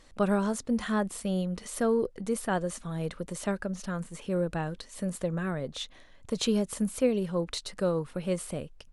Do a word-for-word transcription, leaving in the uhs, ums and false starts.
But her husband had seemed so dissatisfied with the circumstances hereabout since their marriage that she had sincerely hoped to go for his sake.